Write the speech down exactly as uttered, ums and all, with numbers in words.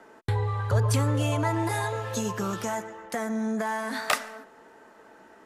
꽃향기만 남기고 갔단다.